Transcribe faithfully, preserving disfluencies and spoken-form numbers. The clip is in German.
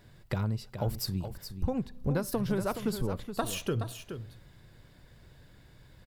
gar nicht gar aufzuwiegen. Nicht aufzuwiegen. Punkt. Und, Und das ist doch ein schönes Abschlusswort. Das stimmt. Das stimmt.